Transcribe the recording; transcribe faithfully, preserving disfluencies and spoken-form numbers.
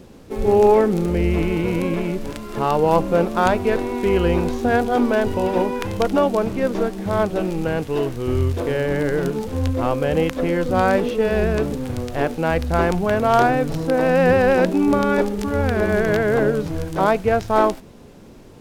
For me, how often I get feeling sentimental, but no one gives a continental. Who cares how many tears I shed at nighttime when I've said my prayers? I guess I'll